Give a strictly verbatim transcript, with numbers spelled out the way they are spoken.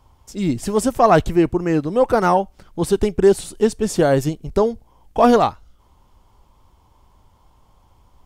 E se você falar que veio por meio do meu canal, você tem preços especiais, hein? Então, corre lá!